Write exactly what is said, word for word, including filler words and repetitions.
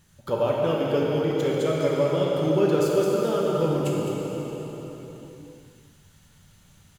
કબાટના વિકલ્પોની ચર્ચા કરવામાં ખૂબ જ અસ્વસ્થતા અનુભવું છું.